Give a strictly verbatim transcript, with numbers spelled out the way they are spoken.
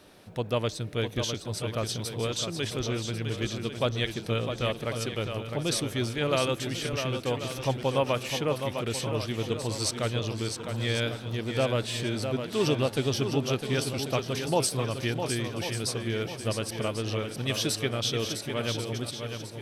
poddawać ten projekt jeszcze konsultacjom społecznym. Myślę, że już będziemy wiedzieć dokładnie, jakie te, te atrakcje będą. Pomysłów jest wiele, ale oczywiście musimy to wkomponować w środki, które są możliwe do pozyskania, żeby nie, nie wydawać zbyt dużo, dlatego że budżet jest już tak dość mocno napięty i musimy sobie zdawać sprawę, że nie wszystkie nasze oczekiwania mogą być